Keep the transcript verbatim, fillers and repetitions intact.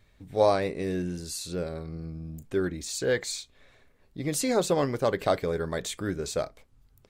y is um, thirty-six. You can see how someone without a calculator might screw this up.